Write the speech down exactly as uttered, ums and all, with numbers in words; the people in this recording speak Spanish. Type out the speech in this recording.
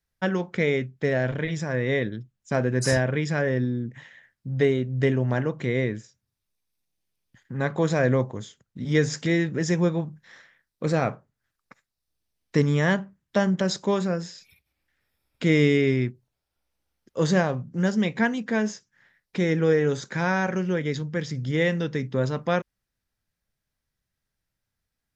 malo que te da risa de él. O sea, te, te da risa del, de, de lo malo que es. Una cosa de locos. Y es que ese juego, o sea, tenía tantas cosas que, o sea, unas mecánicas que lo de los carros, lo de Jason persiguiéndote y toda esa parte